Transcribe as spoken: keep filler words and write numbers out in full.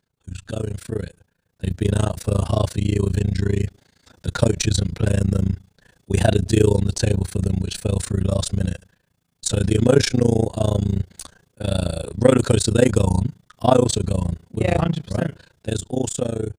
who's going through it. They've been out for half a year with injury. The coach isn't playing them. We had a deal on the table for them which fell through last minute. So the emotional um, uh, roller coaster they go on, I also go on. Yeah, one hundred percent. Right? There's also